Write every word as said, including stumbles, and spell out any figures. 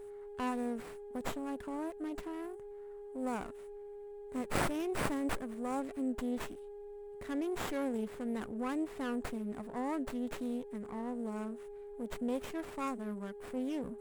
out of, what shall I call it, my child? Love. That same sense of love and duty, coming surely from that one fountain of all duty and all love, which makes your Father work for you.